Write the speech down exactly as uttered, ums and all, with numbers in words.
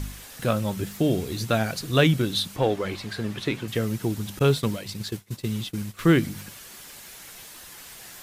going on before is that Labour's poll ratings, and in particular Jeremy Corbyn's personal ratings, have continued to improve.